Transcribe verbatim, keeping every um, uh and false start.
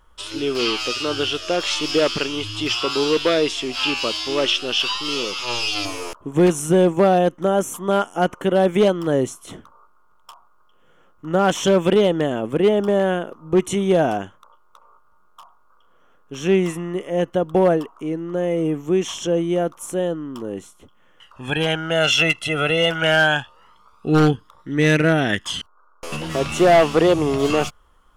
Счастливые, так надо же так себя пронести, чтобы улыбаясь уйти под плач наших милых. Вызывает нас на откровенность. Наше время, время бытия. Жизнь — это боль и наивысшая ценность. Время жить и время умирать. Хотя времени не на